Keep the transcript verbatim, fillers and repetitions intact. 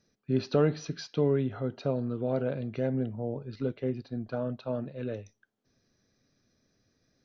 The historic six-story Hotel Nevada and Gambling Hall is located in downtown L A.